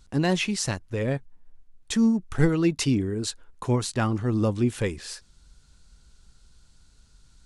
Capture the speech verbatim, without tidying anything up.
and as she sat there, two pearly tears coursed down her lovely face.